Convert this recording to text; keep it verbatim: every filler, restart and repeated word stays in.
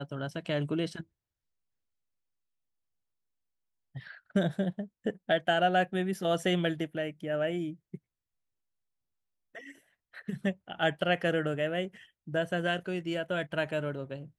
थोड़ा सा कैलकुलेशन। अठारह लाख में भी सौ से ही मल्टीप्लाई किया भाई। अठारह करोड़ हो गए भाई। दस हजार को ही दिया तो अठारह करोड़ हो गए।